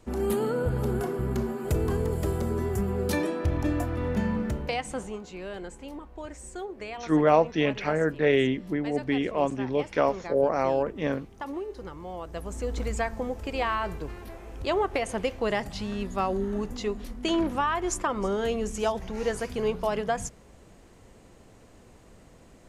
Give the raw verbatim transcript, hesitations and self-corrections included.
Throughout the entire day, we will be on the lookout for our inn. Está muito na moda você utilizar como criado. E é uma peça decorativa, útil, tem vários tamanhos e alturas aqui no Empório das